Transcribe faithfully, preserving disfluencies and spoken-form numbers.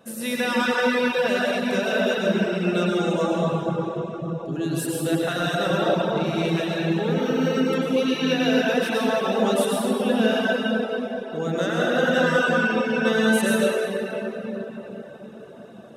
نزل علينا كتابا نقرأه قل سبحان ربي هل كنت إلا بشرا رسولا وما